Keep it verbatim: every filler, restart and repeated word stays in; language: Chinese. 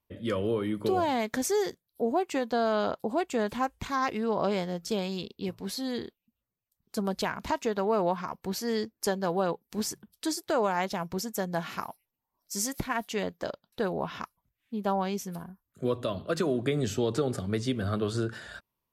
有我有遇过。对，可是我会觉得我会觉得他他于我而言的建议也不是怎么讲，他觉得为我好不是真的为不是就是对我来讲不是真的好，只是他觉得对我好，你懂我意思吗？我懂，而且我跟你说这种长辈基本上都是